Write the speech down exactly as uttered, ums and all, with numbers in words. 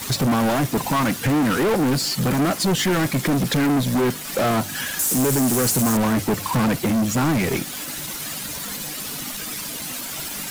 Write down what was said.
of my life with chronic pain or illness, but I'm not so sure I can come to terms with uh, living the rest of my life with chronic anxiety.